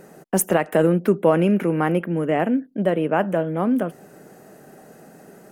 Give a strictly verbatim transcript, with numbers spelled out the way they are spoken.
Es tracta d'un topònim romànic modern derivat del nom del